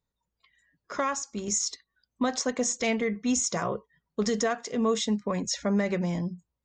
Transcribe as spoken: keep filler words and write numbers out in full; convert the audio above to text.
Crossbeast, much like a standard Beast Out, will deduct emotion points from Mega Man.